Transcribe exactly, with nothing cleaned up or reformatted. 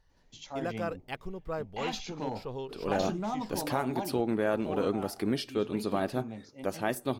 oder das Karten gezogen werden oder irgendwas gemischt wird und so weiter. Das heißt noch